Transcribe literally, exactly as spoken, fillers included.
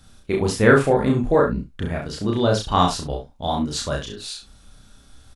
It was therefore important to have as little as possible on the sledges.